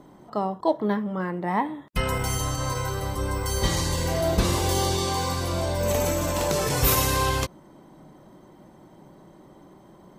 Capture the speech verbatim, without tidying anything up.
có cục nàng màn ra